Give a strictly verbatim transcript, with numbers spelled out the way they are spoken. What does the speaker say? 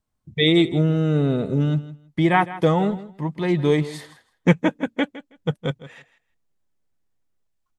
Veio um, um Piratão pro Play dois.